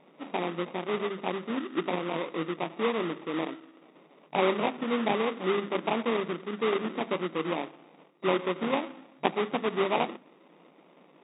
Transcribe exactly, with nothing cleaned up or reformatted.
para el desarrollo infantil y para la educación emocional. Además, tiene un valor muy importante desde el punto de vista territorial. La utopía apuesta por llevar